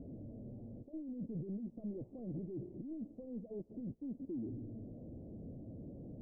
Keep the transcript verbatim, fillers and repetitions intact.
Then you need to delete some of your friends because these friends that will speak truth to you.